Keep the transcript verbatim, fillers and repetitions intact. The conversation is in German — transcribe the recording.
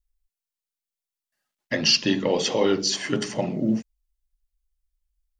Ein Steg aus Holz führt vom Ufer